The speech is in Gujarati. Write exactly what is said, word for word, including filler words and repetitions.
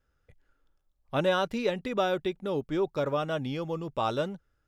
અને આથી એન્ટિબાયોટિકનો ઉપયોગ કરવાના નિયમોનું પાલન